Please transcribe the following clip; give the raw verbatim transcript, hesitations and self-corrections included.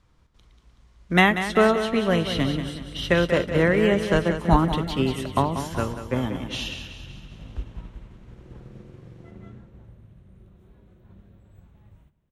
Maxwell's relations show that various other quantities also vanish.